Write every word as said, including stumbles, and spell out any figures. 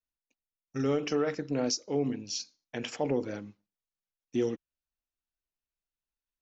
Learn to recognize omens and follow them, the old